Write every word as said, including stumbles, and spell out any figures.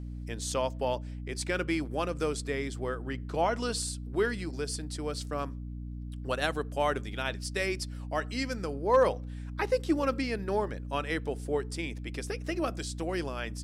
in softball. It's going to be one of those days where, regardless where you listen to us from, whatever part of the United States or even the world, I think you want to be in Norman on April fourteenth, because think, think about the storylines